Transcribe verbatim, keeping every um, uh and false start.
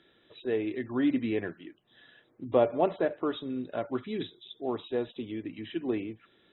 say, agree to be interviewed. But once that person uh, refuses or says to you that you should leave,